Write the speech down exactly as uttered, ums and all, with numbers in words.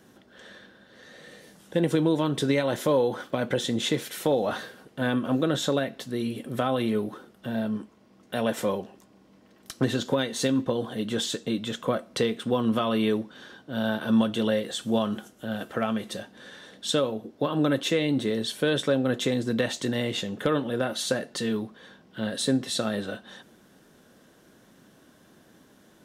Then if we move on to the L F O by pressing Shift four, um, I'm going to select the value um, L F O. This is quite simple. It just it just quite takes one value uh, and modulates one uh, parameter. So what I'm going to change is, firstly I'm going to change the destination. Currently that's set to uh, synthesizer.